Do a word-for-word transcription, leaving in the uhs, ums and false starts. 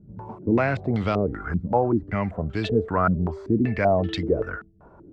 The lasting value has always come from business rivals sitting down together.